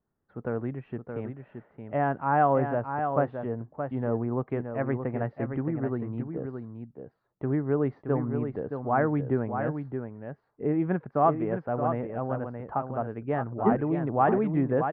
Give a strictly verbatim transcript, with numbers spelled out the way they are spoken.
with our leadership with team. Our leadership team. And I always and ask I the always question, ask the question, you know, we look at you know, everything and I say, do we really say, need do we this? really need this? Do we really still we really need this? Still Why need are we this? doing Why this? Why are we doing this? Even if it's obvious, if it's I want to I want to talk about it again. Why do we why do we do this?